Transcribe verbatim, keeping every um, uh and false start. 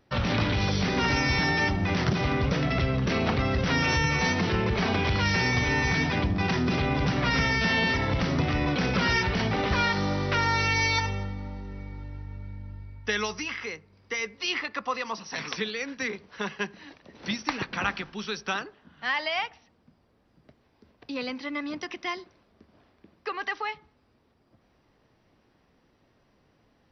Te lo dije. Te dije que podíamos hacerlo. ¡Excelente! ¿Viste la cara que puso Stan? Alex. ¿Y el entrenamiento qué tal? ¿Cómo te fue?